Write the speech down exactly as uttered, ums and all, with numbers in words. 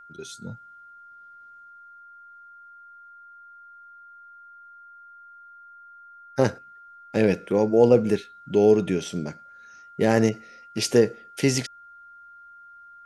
öncesinden. Heh, evet, o olabilir. Doğru diyorsun bak. Yani işte fizik